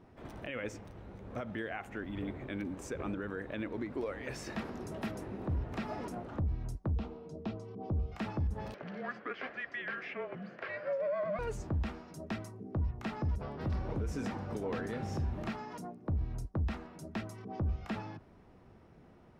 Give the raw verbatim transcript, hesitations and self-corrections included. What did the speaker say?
Anyways, we'll have beer after eating and sit on the river, and it will be glorious. More specialty beer shops. Yes. Oh, this is glorious.